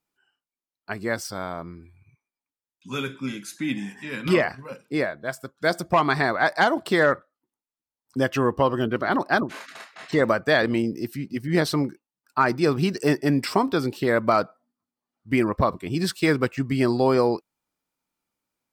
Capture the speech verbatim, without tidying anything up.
I guess um, politically expedient. Yeah, no, yeah, right. yeah. That's the that's the problem I have. I, I don't care that you're a Republican. I don't I don't care about that. I mean, if you if you have some idea, he and, and Trump doesn't care about being Republican. He just cares about you being loyal